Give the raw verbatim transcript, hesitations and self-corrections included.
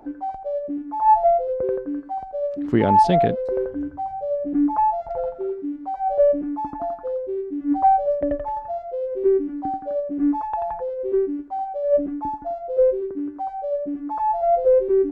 If we unsync it,